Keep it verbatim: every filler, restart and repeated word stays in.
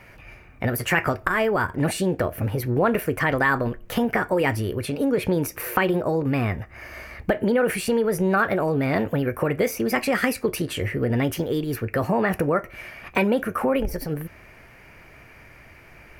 And it was a track called Aiwa no Shinto from his wonderfully titled album Kenka Oyaji, which in English means fighting old man. But Minoru Fushimi was not an old man when he recorded this. He was actually a high school teacher who in the nineteen eighties would go home after work and make recordings of some